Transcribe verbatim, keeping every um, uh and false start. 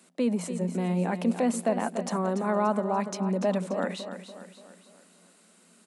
Be this as it may, I confess that at the time I rather liked him the better for it.